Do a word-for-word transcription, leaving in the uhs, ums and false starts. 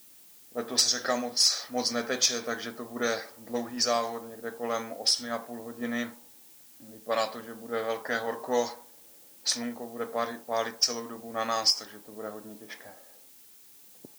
Letos řeka moc, moc neteče, takže to bude dlouhý závod, někde kolem osmi a půl hodiny. Vypadá to, že bude velké horko, slunko bude pálit celou dobu na nás, takže to bude hodně těžké.